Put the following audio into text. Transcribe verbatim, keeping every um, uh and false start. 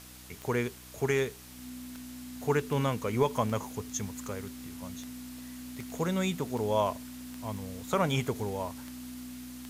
これこれこれとなんか違和感なくこっちも使えるっていう感じで、これのいいところはあのさらにいいところは